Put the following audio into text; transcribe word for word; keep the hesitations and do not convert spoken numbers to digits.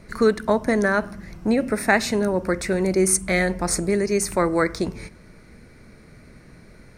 could open up new professional opportunities and possibilities for working